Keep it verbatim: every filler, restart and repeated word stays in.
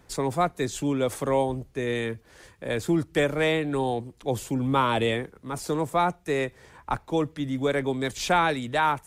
sono fatte sul fronte, eh, sul terreno o sul mare, ma sono fatte a colpi di guerre commerciali, dazi,